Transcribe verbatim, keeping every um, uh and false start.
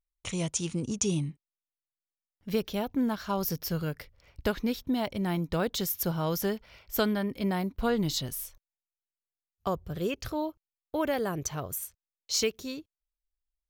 kreativen Ideen. Wir kehrten nach Hause zurück, doch nicht mehr in ein deutsches Zuhause, sondern in ein polnisches. Ob Retro oder Landhaus, Schicki